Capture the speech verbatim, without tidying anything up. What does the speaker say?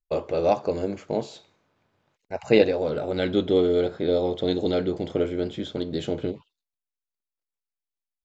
Bah, Pavard quand même, je pense. Après, il y a les, Ro- la Ronaldo de, la, la retournée de Ronaldo contre la Juventus en Ligue des Champions.